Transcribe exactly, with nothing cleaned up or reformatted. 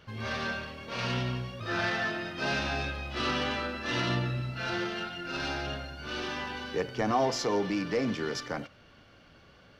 It can also be dangerous country.